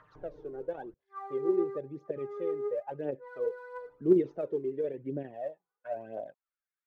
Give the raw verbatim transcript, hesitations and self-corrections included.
stesso Nadal in un'intervista recente ha detto lui è stato migliore di me, eh,